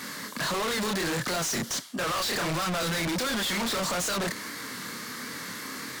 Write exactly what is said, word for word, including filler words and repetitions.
הוליוודית וקלאסית, דבר שכמובן בא לידי ביטוי בשימוש של חסר